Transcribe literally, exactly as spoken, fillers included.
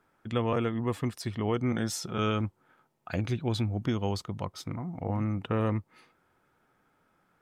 mittlerweile über fünfzig Leuten ist äh, eigentlich aus dem Hobby rausgewachsen. Ne? Und ähm,